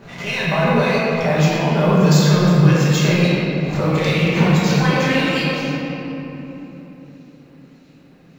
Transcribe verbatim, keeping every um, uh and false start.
And by the way, as you all know, this comes with the chain. Okay, it comes with the chain.